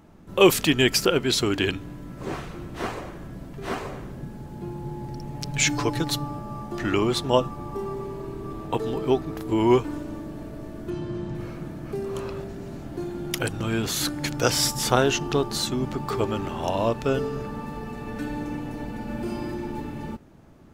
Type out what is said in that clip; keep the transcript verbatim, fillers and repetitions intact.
auf die nächste Episode hin. Ich gucke jetzt bloß mal, ob wir irgendwo ein neues Questzeichen dazu bekommen haben.